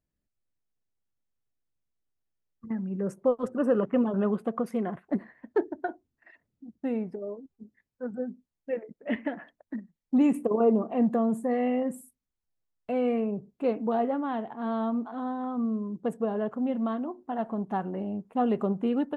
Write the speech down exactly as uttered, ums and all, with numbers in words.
A mí los postres es lo que más me gusta cocinar. Sí, yo. Entonces, feliz. Listo, bueno, entonces, eh, ¿qué? Voy a llamar a, a, pues voy a hablar con mi hermano para contarle que hablé contigo y